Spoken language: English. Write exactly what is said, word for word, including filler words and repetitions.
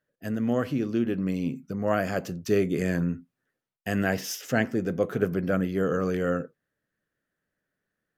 And the more he eluded me, the more I had to dig in. And I, frankly, the book could have been done a year earlier.